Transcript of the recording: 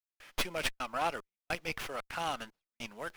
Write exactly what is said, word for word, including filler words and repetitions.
too much camaraderie. It might make for a calm and serene work